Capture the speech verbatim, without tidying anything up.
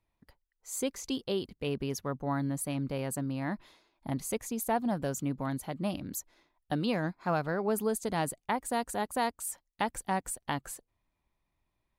sixty-eight babies were born the same day as Amir, and sixty-seven of those newborns had names. Amir, however, was listed as triple X X X, triple X.